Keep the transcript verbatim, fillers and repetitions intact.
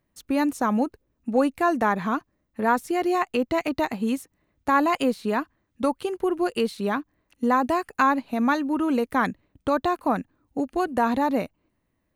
Caspian ᱥᱟᱹᱢᱩᱫ, ᱵᱳᱭᱠᱟᱞ ᱫᱟᱨᱦᱟ, ᱨᱟᱹᱥᱤᱭᱟᱹ ᱨᱮᱭᱟᱜ ᱮᱴᱟᱜ ᱮᱴᱟᱜ ᱦᱤᱸᱥ, ᱛᱟᱞᱟ ᱮᱥᱤᱭᱟ, ᱫᱚᱠᱷᱤᱱᱼᱯᱩᱨᱵᱚ ᱮᱥᱤᱭᱟ, ᱞᱟᱫᱟᱠᱷ ᱟᱨ ᱦᱮᱢᱟᱞ ᱵᱩᱨᱩ ᱞᱮᱠᱟᱱ ᱴᱚᱴᱷᱟ ᱠᱷᱚᱱ ᱩᱯᱚᱫᱟᱨᱦᱟ ᱨᱮ